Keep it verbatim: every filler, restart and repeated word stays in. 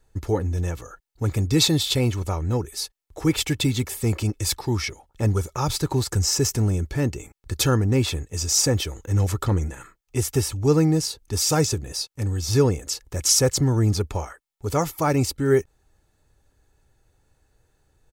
important than ever. When conditions change without notice, quick strategic thinking is crucial. And with obstacles consistently impending, determination is essential in overcoming them. It's this willingness, decisiveness, and resilience that sets Marines apart. With our fighting spirit,